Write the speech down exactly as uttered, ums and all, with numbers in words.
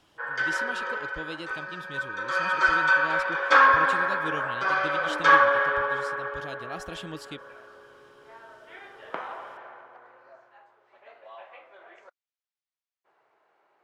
Když si máš jako odpovědět, kam tím směřuji, když si máš odpovědět na otázku, proč je to tak vyrovnaný, tak kde vidíš ten důvod, je to protože se tam pořád dělá strašně moc chyb.